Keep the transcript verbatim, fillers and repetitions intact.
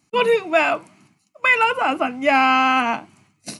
ก็ถึงแบบไม่รักษาสัญญา